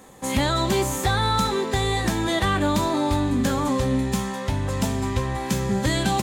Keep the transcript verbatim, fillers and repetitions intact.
Tell me something that I don't know. Little